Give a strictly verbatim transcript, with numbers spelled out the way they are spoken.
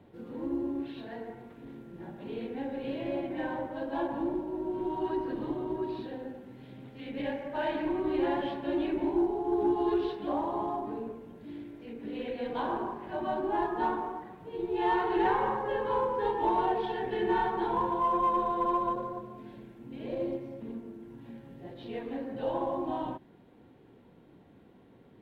Зачем из дома